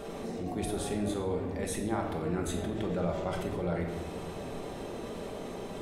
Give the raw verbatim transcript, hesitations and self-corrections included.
In questo senso è segnato innanzitutto dalla particolarità